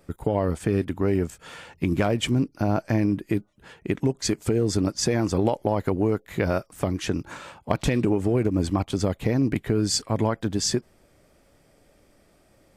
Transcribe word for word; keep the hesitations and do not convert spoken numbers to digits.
require a fair degree of engagement, uh, and it it looks, it feels and it sounds a lot like a work uh, function. I tend to avoid them as much as I can because I'd like to just sit